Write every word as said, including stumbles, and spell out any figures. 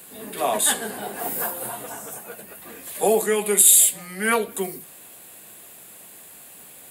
Klaas. Hoogulder smulkom.